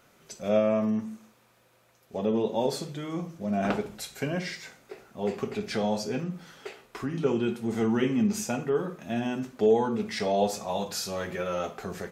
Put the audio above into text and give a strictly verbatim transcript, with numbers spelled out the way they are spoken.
Um, what I will also do when I have it finished, I'll put the jaws in, preload it with a ring in the center and bore the jaws out so I get a perfect